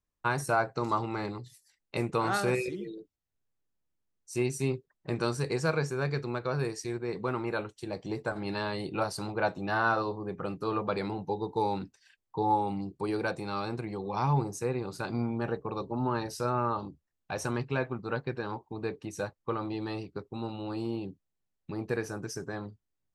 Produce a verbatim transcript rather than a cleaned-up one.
Ah, exacto, más o menos. Ah, Entonces, sí. sí, sí. Entonces, esa receta que tú me acabas de decir de, bueno, mira, los chilaquiles también hay, los hacemos gratinados, de pronto los variamos un poco con, con pollo gratinado adentro. Y yo, wow, en serio, o sea, me recordó como a esa, a esa mezcla de culturas que tenemos de quizás Colombia y México. Es como muy, muy interesante ese tema.